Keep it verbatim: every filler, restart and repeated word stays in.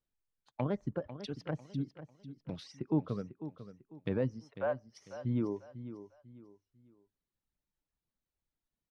En vrai, c'est pas, tu vois, c'est pas si, bon, c'est haut quand même. Mais vas-y, c'est pas si haut.